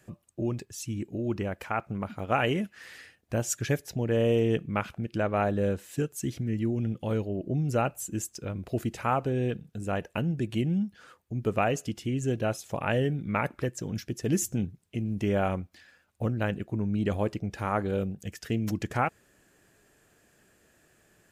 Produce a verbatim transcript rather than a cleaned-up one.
und C E O der Kartenmacherei. Das Geschäftsmodell macht mittlerweile vierzig Millionen Euro Umsatz, ist ähm, profitabel seit Anbeginn und beweist die These, dass vor allem Marktplätze und Spezialisten in der Online-Ökonomie der heutigen Tage extrem gute Karten